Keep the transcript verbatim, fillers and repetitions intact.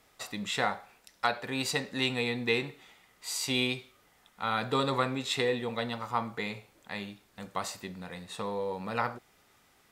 positive siya. At recently ngayon din, si uh, Donovan Mitchell, yung kanyang kakampi, ay nag-positive na rin. So, malaki